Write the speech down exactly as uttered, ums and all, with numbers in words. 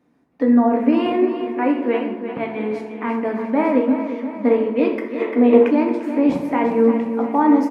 The Norwegian right-wing terrorist Anders Behring Breivik made a clenched fist salute upon his